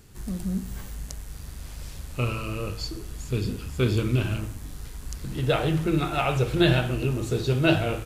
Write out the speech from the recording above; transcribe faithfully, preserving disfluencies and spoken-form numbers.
سجلناها الإذاعة، يمكن عزفناها من غير ما سجلناها